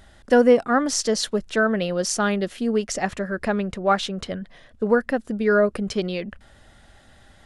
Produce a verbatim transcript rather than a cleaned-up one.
Though the armistice with Germany was signed a few weeks after her coming to Washington, the work of the Bureau continued.